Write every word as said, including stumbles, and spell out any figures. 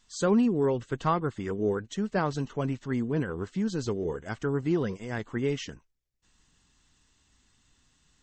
Sony World Photography Award two thousand twenty-three winner refuses award after revealing A I creation.